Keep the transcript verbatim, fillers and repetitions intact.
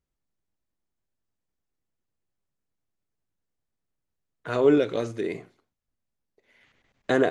هقول لك قصدي ايه. انا